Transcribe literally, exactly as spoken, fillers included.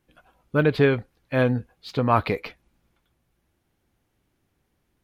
lenitive and stomachic.